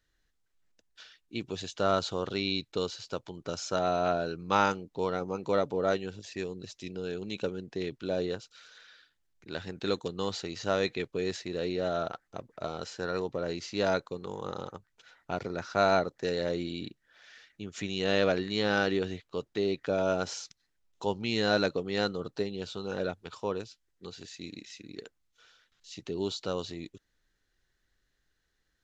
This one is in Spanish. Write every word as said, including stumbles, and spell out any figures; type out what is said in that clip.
Y pues está Zorritos, está Punta Sal, Máncora. Máncora por años ha sido un destino de únicamente de playas. Que la gente lo conoce y sabe que puedes ir ahí a, a- a hacer algo paradisíaco, ¿no? A, a relajarte. Hay infinidad de balnearios, discotecas, comida. La comida norteña es una de las mejores. No sé si, si, si te gusta o si